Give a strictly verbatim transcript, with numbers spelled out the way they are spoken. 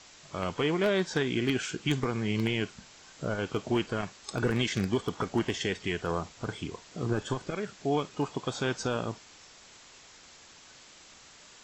появляется, и лишь избранные имеют какой-то ограниченный доступ к какой-то части этого архива. Значит, во-вторых, по то, что касается